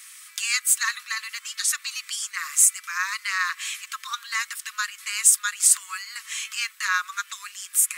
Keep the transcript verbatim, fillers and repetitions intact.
Gets, lalong-lalo na dito sa Pilipinas, di ba? Na ito po ang land of the Marites, Marisol, and uh, mga Tolits.